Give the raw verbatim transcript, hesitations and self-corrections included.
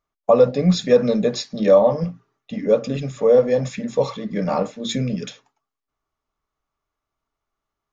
Allerdings werden in den letzten Jahren die örtlichen Feuerwehren vielfach regional fusioniert.